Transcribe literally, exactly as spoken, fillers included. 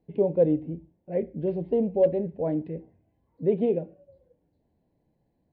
क्यों करी थी, राइट, जो सबसे इंपॉर्टेंट पॉइंट है। देखिएगा